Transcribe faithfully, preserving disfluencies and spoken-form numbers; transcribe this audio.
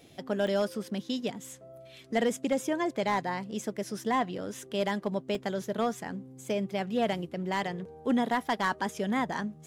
coloreó sus mejillas. La respiración alterada hizo que sus labios, que eran como pétalos de rosa, se entreabrieran y temblaran. Una ráfaga apasionada